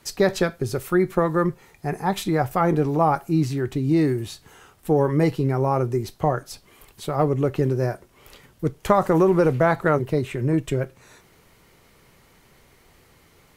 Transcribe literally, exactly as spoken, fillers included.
SketchUp is a free program, and actually I find it a lot easier to use for making a lot of these parts. So I would look into that. We'll talk a little bit of background in case you're new to it.